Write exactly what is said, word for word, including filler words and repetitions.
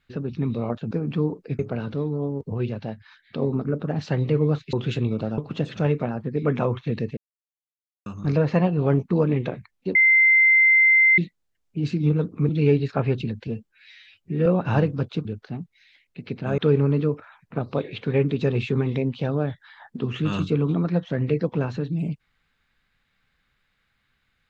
सब इतने broad subject जो एक पढ़ा दो वो हो ही जाता है। तो मतलब पता है संडे को बस स्पोर्ट्स सेशन ही होता था, कुछ एक्स्ट्रा नहीं पढ़ाते थे बट डाउट्स लेते थे। हाँ हाँ। मतलब ऐसा ना कि वन टू वन इंटर इसी मतलब मुझे यही चीज काफी अच्छी लगती है, जो हर एक बच्चे को देखते हैं कि कितना हाँ तो इन्होंने जो proper student teacher ratio maintain किया हुआ है। दूसरी हाँ चीज ये लोग ना मतलब संडे को क्लासेस में